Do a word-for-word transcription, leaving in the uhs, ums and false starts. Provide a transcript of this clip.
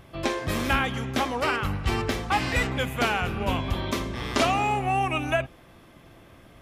Now you come around, a dignified woman. Don't wanna let